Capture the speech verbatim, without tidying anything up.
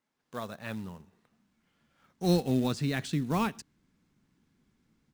brother Amnon? Or, or was he actually right?